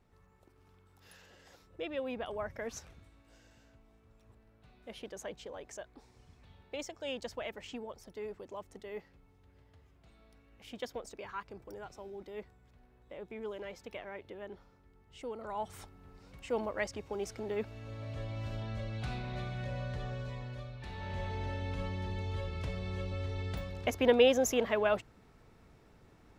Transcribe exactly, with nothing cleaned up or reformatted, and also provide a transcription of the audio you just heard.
Maybe a wee bit of workers, if she decides she likes it. Basically, just whatever she wants to do, we'd love to do. If she just wants to be a hacking pony, that's all we'll do. It would be really nice to get her out doing, showing her off, showing what rescue ponies can do. It's been amazing seeing how well